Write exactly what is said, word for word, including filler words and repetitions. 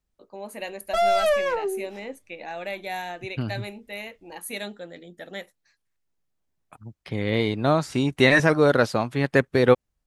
o cómo serán estas nuevas generaciones que ahora ya Ujú. directamente nacieron con el internet. Ok, no, sí, tienes algo de razón, fíjate, pero